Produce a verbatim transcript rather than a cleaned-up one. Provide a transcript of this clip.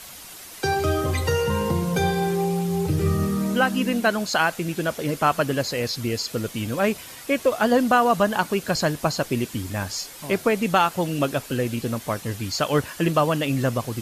Lagi rin tanong sa atin dito na ipapadala sa S B S Filipino ay, ito, halimbawa ba na ako'y kasal pa sa Pilipinas? Oh. Eh, pwede ba akong mag-apply dito ng partner visa? Or halimbawa na in love ako dito